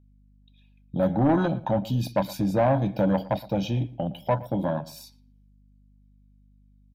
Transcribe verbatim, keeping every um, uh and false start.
La Gaule, conquise par César, est alors partagée en trois provinces.